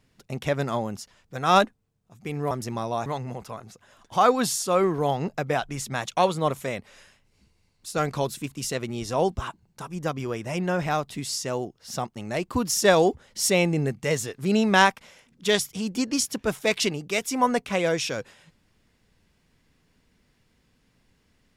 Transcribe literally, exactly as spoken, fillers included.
and Kevin Owens. Bernard, I've been wrong in my life, wrong more times. I was so wrong about this match. I was not a fan. Stone Cold's fifty-seven years old, but W W E, they know how to sell something. They could sell sand in the desert. Vinnie Mac, just, he did this to perfection. He gets him on the K O show.